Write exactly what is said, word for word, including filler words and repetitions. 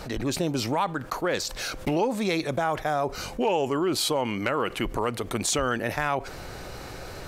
whose name is Robert Christ, bloviate about how, well, there is some merit to parental concern and how